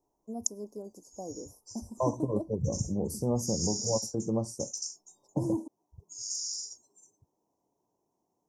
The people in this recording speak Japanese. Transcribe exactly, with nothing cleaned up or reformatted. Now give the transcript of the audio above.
その続きを聞きたいです。あ、そうだそうだ。もうすいません。僕も忘れてました。